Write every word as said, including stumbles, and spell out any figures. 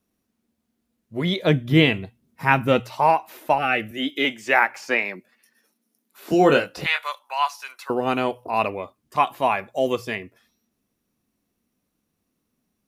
We again have the top five the exact same. Florida, Tampa, Boston, Toronto, Ottawa. Top five, all the same.